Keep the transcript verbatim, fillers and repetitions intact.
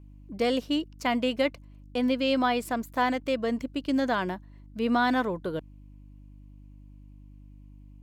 ഡൽഹി, ചണ്ഡീഗഢ് എന്നിവയുമായി സംസ്ഥാനത്തെ ബന്ധിപ്പിക്കുന്നതാണ് വിമാന റൂട്ടുകൾ.